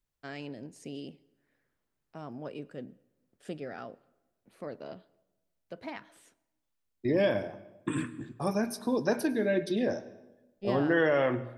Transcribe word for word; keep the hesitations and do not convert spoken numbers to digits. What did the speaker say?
and see um, what you could figure out for the the path. Yeah. Oh, that's cool. That's a good idea. Yeah. I wonder. Um,